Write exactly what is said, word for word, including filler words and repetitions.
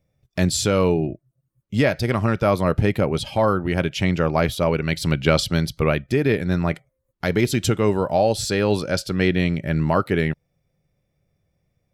And so, yeah, taking a one hundred thousand dollars pay cut was hard. We had to change our lifestyle. We had to make some adjustments, but I did it. And then like, I basically took over all sales, estimating, and marketing.